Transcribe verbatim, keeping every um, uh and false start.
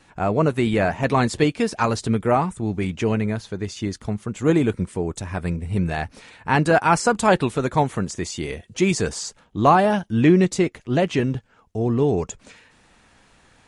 Uh, one of the uh, headline speakers, Alistair McGrath, will be joining us for this year's conference. Really looking forward to having him there. And uh, our subtitle for the conference this year, Jesus, Liar, Lunatic, Legend or Lord?